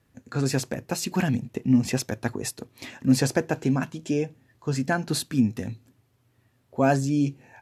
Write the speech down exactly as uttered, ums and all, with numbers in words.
cosa si aspetta? Sicuramente non si aspetta questo. Non si aspetta tematiche così tanto spinte, quasi